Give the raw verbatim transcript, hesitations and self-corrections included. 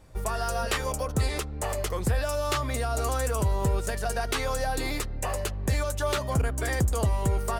Fala ligo por ti, conselho do humilhadoiro, sex atrativo de ali. Digo choro con respeto,